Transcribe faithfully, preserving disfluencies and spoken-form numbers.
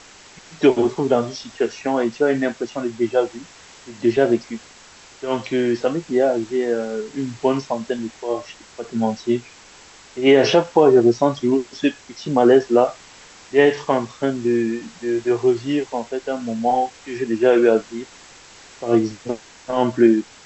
Tu te retrouves dans une situation et tu as une impression d'être déjà vu, d'être déjà vécu. Donc, euh, ça m'est déjà arrivé euh, une bonne centaine de fois, je ne vais pas te mentir. Et à chaque fois, je ressens toujours ce petit malaise-là d'être en train de, de, de revivre en fait un moment que j'ai déjà eu à vivre. Par exemple,